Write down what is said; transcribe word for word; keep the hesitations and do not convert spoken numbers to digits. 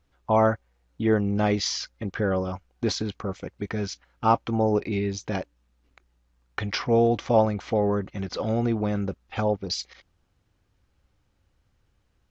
are your nice and parallel. This is perfect because optimal is that controlled falling forward, and it's only when the pelvis